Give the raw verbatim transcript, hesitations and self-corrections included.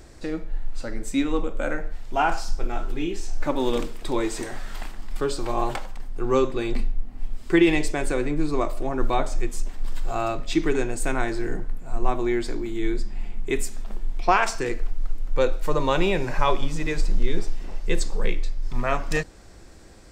too, so I can see it a little bit better. Last but not least, a couple little toys here. First of all, the Rode Link. Pretty inexpensive. I think this is about four hundred bucks. It's uh, cheaper than the Sennheiser uh, lavaliers that we use. It's plastic, but for the money and how easy it is to use, it's great. Mount this